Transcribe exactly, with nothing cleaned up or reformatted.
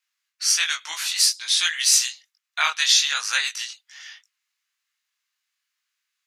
C'est le beau-fils de celui-ci, Ardeshir Zaidi,